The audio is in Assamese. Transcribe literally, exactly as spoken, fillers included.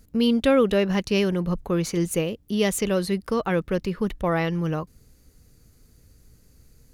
মিণ্টৰ উদয় ভাটিয়াই অনুভৱ কৰিছিল যে ই আছিল অযোগ্য আৰু প্ৰতিশোধ পৰায়ণমূলক।